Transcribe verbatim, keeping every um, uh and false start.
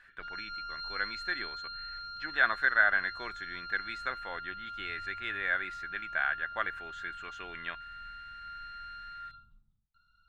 politico ancora misterioso, Giuliano Ferrara nel corso di un'intervista al Foglio gli chiese che idea avesse dell'Italia, quale fosse il suo sogno.